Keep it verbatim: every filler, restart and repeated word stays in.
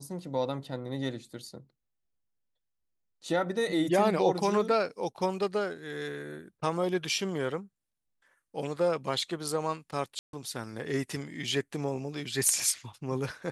ki bu adam kendini geliştirsin. Ya bir de eğitim Yani o borcu. konuda o konuda da e, tam öyle düşünmüyorum. Onu da başka bir zaman tartışalım seninle. Eğitim ücretli mi olmalı, ücretsiz mi olmalı?